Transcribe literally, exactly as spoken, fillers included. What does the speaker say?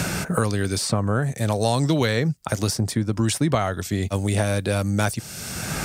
earlier this summer. And along the way, I listened to the Bruce Lee biography. And we had uh, Matthew